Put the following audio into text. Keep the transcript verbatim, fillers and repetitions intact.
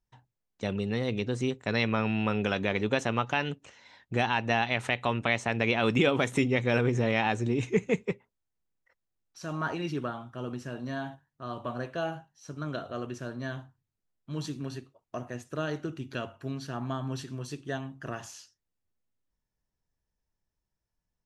jaminannya gitu sih, karena emang menggelegar juga, sama kan nggak ada efek kompresan dari audio pastinya kalau misalnya asli. Sama ini sih Bang, kalau misalnya eh, Bang Reka seneng nggak kalau misalnya musik-musik orkestra itu digabung sama musik-musik yang keras?